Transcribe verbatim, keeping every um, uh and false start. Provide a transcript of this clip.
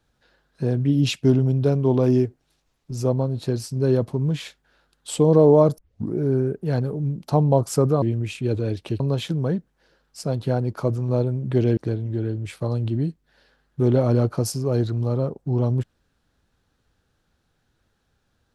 E, bir iş bölümünden dolayı zaman içerisinde yapılmış. Sonra o artık e, yani um- tam maksadı buymuş ya da erkek anlaşılmayıp sanki hani kadınların görevlerin görevmiş falan gibi böyle alakasız ayrımlara uğramış.